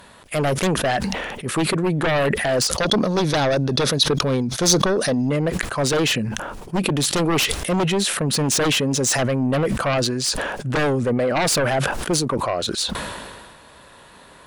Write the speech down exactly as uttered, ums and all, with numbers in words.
And I think that if we could regard as ultimately valid the difference between physical and mnemic causation, we could distinguish images from sensations as having mnemic causes, though they may also have physical causes.